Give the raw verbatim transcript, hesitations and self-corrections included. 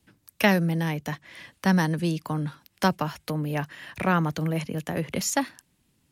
Käymme näitä tämän viikon tapahtumia Raamatun lehdiltä yhdessä